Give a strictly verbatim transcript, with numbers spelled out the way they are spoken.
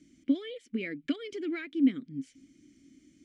Boys, we are going to the Rocky Mountains.